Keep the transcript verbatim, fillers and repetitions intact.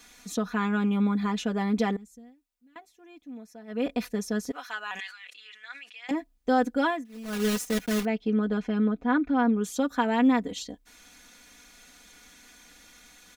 سخنرانی و منحل شدن جلسه، منصوری تو مصاحبه اختصاصی با خبرنگار ایرنا میگه دادگاه از بیماری استعفای وکیل مدافع متهم تا امروز صبح خبر نداشته.